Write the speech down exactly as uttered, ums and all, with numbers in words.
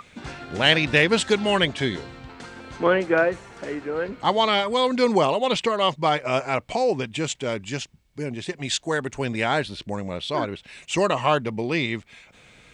Lanny Davis, good morning to you. Morning, guys. How you doing? I want to. Well, I'm doing well. I want to start off by uh, a poll that just uh, just you know, just hit me square between the eyes this morning when I saw it. It was sort of hard to believe.